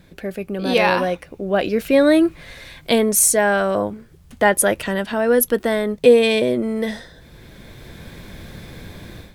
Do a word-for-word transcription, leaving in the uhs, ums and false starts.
perfect no matter yeah. like what you're feeling. And so that's like kind of how I was. But then in